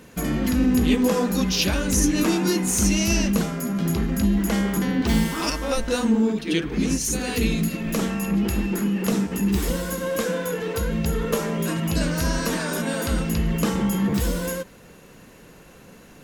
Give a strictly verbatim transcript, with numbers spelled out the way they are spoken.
Не могут счастливы быть все, а потому терпи, старик.